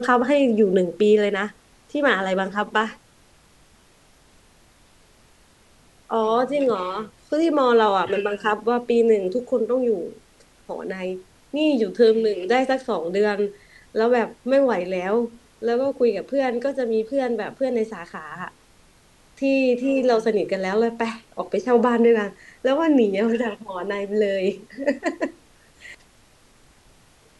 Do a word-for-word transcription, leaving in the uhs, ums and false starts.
คับให้อยู่หนึ่งปีเลยนะที่มหาลัยบังคับปะอ๋อจริงเหรอคือที่มอเราอ่ะมันบังคับว่าปีหนึ่งทุกคนต้องอยู่หอในนี่อยู่เทอมหนึ่งได้สักสองเดือนแล้วแบบไม่ไหวแล้วแล้วก็คุยกับเพื่อนก็จะมีเพื่อนแบบเพื่อนในสาขาอะที่ที่เราสนิทกันแล้วเลยไปออกไปเช่าบ้านด้วยกันแล้วก็หนีออกจากหอในไปเลย